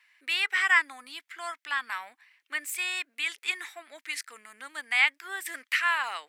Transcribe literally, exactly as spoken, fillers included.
बे भारा न'नि फ्ल'र प्लानाव मोनसे बिल्ट इन ह'म अफिसखौ नुनो मोननाया गोजोनथाव।